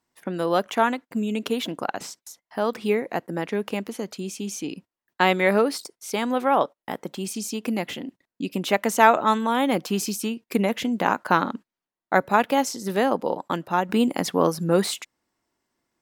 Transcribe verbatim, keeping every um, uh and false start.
from the Electronic Communication class held here at the Metro campus at T C C. I am your host, Sam Leveralt, at the T C C Connection. You can check us out online at T C C connection dot com. Our podcast is available on Podbean as well as most